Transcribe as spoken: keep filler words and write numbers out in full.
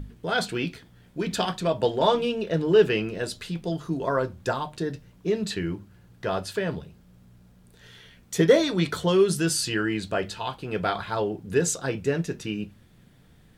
Last week, we talked about belonging and living as people who are adopted into God's family. Today, we close this series by talking about how this identity